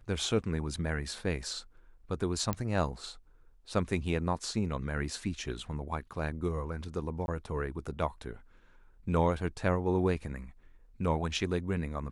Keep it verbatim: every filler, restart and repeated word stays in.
There certainly was Mary's face, but there was something else, something he had not seen on Mary's features when the white-clad girl entered the laboratory with the doctor, nor at her terrible awakening, nor when she lay grinning on the